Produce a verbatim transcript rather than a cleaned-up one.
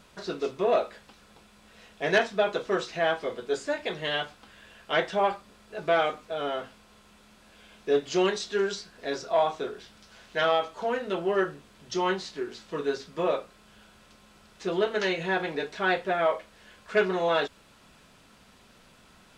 of the book, and that's about the first half of it. The second half, I talk about uh, the joinsters as authors. Now, I've coined the word joinsters for this book to eliminate having to type out criminalized